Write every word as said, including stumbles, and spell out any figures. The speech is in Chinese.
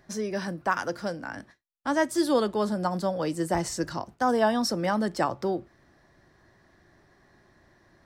是一个很大的困难。那在制作的过程当中，我一直在思考到底要用什么样的角度